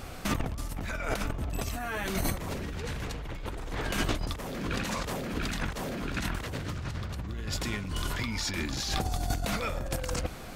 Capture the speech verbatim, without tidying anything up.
Rest in pieces.